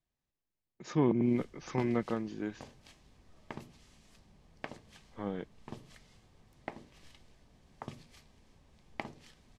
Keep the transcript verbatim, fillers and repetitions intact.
そんな、そんな感じです。はい。